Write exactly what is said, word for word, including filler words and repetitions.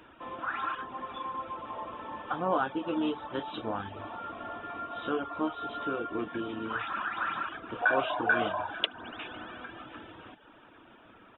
Oh, I think it means this one. So the closest to it would be the Force to Win.